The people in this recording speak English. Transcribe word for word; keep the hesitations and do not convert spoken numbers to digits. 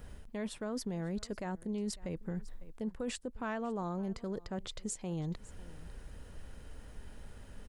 Nurse Rosemary took out the newspaper, then pushed the pile along until it touched his hand.